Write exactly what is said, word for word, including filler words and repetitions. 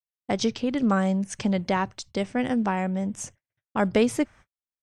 Educated minds can adapt different environments are basic